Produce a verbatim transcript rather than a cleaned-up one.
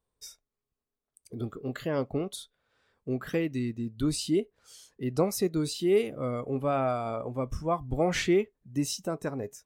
Donc on crée un compte, on crée des, des dossiers, et dans ces dossiers, euh, on va, on va pouvoir brancher des sites internet.